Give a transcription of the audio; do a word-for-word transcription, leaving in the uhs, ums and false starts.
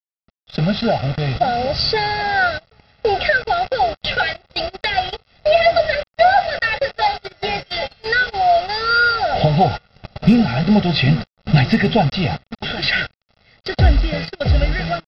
什么事啊，皇妃？皇上，你看皇后穿金戴银，你还送她这么大的钻石戒指，那我呢？皇后，你哪来这么多钱买这个钻戒啊？皇上，这钻戒是我成为瑞光